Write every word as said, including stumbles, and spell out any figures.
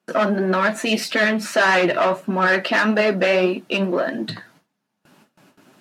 on the northeastern side of Morecambe Bay, England.